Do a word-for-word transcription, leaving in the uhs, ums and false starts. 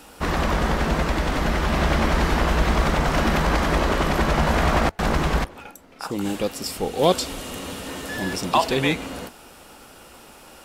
So, Notarzt ist vor Ort. Noch ein bisschen dichter hier.